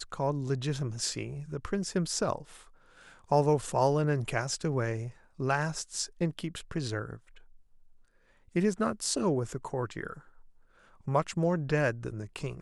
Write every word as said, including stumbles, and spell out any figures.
called legitimacy, the prince himself, although fallen and cast away, lasts and keeps preserved. It is not so with the courtier, much more dead than the king.